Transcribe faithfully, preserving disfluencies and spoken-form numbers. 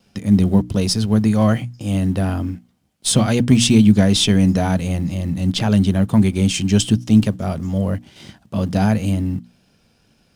in the workplaces where they are. And um, so I appreciate you guys sharing that and, and, and challenging our congregation just to think about more about that. And